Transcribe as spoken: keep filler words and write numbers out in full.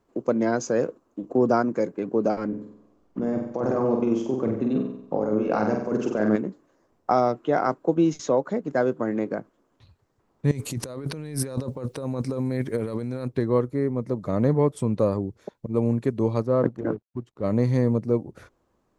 उपन्यास है गोदान करके, गोदान मैं पढ़ रहा हूँ अभी उसको कंटिन्यू, और अभी आधा पढ़ चुका है मैंने। आ, क्या आपको भी शौक है किताबें पढ़ने का? नहीं, किताबें तो नहीं ज्यादा पढ़ता। मतलब मैं रविंद्रनाथ टैगोर के मतलब गाने बहुत सुनता हूँ। मतलब उनके दो हजार अच्छा। कुछ गाने हैं, मतलब